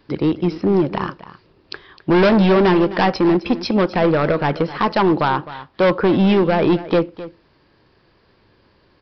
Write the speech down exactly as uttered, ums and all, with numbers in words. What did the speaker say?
들이 있습니다. 물론 이혼하기까지는 피치 못할 여러 가지 사정과 또 그 이유가 있겠